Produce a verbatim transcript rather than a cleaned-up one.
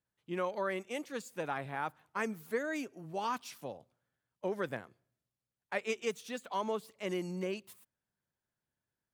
you know, or in interests that I have, I'm very watchful over them. I, it, it's just almost an innate thing.